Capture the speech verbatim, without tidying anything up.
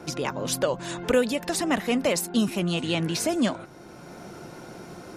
de agosto. Proyectos emergentes, ingeniería en diseño.